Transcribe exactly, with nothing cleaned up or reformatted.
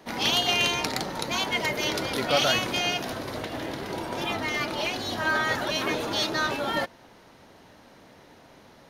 でかない。